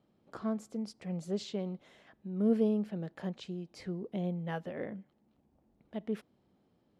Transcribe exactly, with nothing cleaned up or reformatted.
constant transition, moving from a country to another. But before